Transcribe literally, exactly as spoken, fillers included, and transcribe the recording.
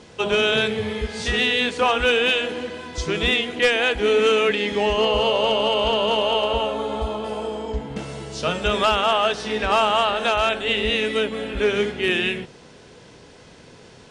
모든 시선을 주님께 드리고 전능하신 하나님을 느낄